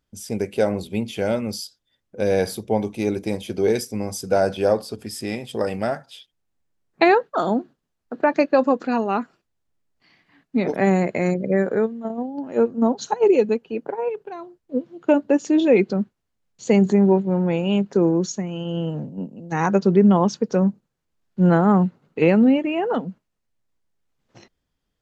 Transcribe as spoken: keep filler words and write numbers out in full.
assim, daqui a uns vinte anos, é, supondo que ele tenha tido êxito numa cidade autossuficiente lá em Marte? Eu não. Pra que que eu vou pra lá? Pô, É, é, eu, eu não, eu não sairia daqui para ir para um, um canto desse jeito, sem desenvolvimento, sem nada, tudo inóspito. Não, eu não iria, não.